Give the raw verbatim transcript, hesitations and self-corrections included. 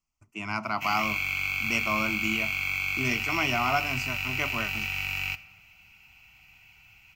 tiene atrapado de todo el día. Y de hecho me llama la atención que pues